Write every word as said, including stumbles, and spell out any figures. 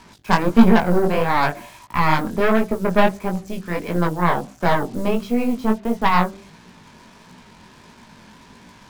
trying to figure out who they are. Um, they're like the best kept secret in the world. So make sure you check this out.